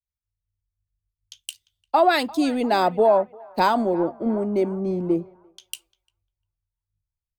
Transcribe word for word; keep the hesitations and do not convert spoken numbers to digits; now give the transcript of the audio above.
Ọnwa nke iri na abụọ ka a mụrụ ụmụnne m niile.